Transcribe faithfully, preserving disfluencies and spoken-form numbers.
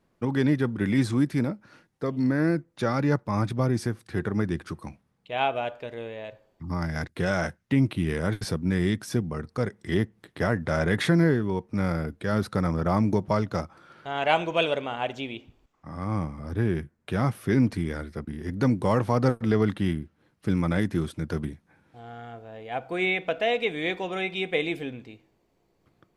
मानोगे नहीं, जब रिलीज हुई थी ना, तब मैं चार या पांच बार इसे थिएटर में देख चुका हूँ। क्या बात कर रहे हो यार। हाँ यार, क्या एक्टिंग की है यार सबने, एक से बढ़कर एक। क्या डायरेक्शन है वो अपना, क्या उसका नाम है, राम गोपाल का। हाँ, राम गोपाल वर्मा, आरजीवी। हाँ अरे, क्या फिल्म थी यार तभी, एकदम गॉडफादर लेवल की फिल्म बनाई थी उसने तभी। हाँ भाई, आपको ये पता है कि विवेक ओबरॉय की ये पहली फिल्म थी?